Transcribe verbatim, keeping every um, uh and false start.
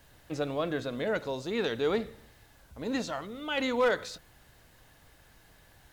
and wonders and miracles either, do we? I mean, these are mighty works.